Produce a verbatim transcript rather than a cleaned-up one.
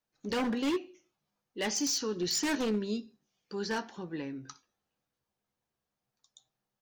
D'emblée, la cession de Saint-Rémy posa problème.